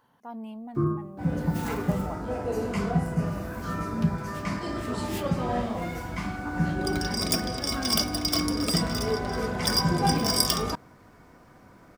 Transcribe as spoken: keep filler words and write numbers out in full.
ตอนนี้มันมันมันชะงักไปหมด